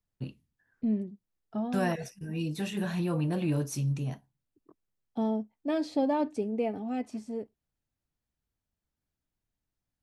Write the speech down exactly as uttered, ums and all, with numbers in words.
嗯，哦。对，所以就是一个很有名的旅游景点。嗯，那说到景点的话，其实